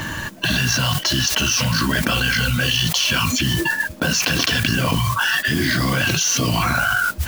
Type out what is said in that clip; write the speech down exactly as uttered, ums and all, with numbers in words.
Les artistes sont joués par les jeunes Majid Cherfi, Pascal Caballero et Joël Sorin.